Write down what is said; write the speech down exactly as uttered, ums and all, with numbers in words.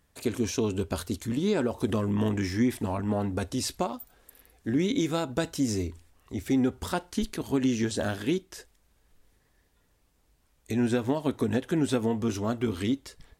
quelque chose de particulier, alors que dans le monde juif, normalement, on ne baptise pas. Lui, il va baptiser. Il fait une pratique religieuse, un rite. Et nous avons à reconnaître que nous avons besoin de rites